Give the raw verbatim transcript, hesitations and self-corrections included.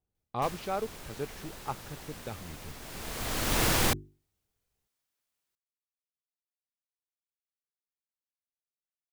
آبشارُک تھزر چھُ اکھ ہتھ تہٕ دہ میٹر۔